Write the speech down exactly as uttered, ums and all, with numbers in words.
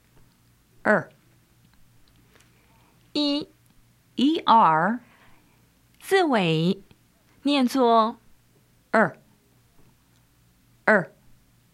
二。一 er 字尾念作二二。